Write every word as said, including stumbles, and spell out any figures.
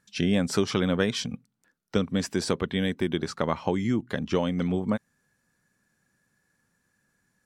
G, and social innovation. Don't miss this opportunity to discover how you can join the movement.